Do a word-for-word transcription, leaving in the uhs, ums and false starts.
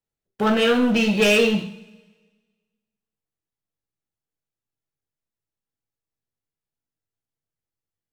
Poner un D J.